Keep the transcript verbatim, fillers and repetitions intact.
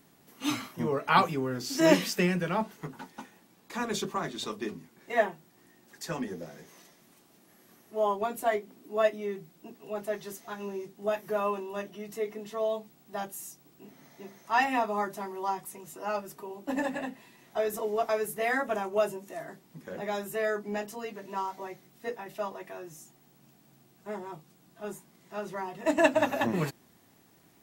You were out. You were asleep, standing up. Kind of surprised yourself, didn't you? Yeah. Tell me about it. Well, once I let you, once I just finally let go and let you take control, that's, you know, I have a hard time relaxing, so that was cool. I was I was there, but I wasn't there. Okay. Like I was there mentally, but not like fit. I felt like I was, I don't know. I was I was rad.